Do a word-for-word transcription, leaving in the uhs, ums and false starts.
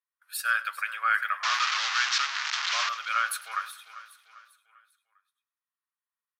Вся эта броневая громада трогается, плавно набирает скорость.